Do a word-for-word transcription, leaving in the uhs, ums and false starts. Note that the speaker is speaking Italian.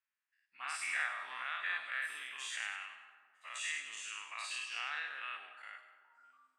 Masticava con rabbia un pezzo di toscano, facendoselo passeggiare per la bocca.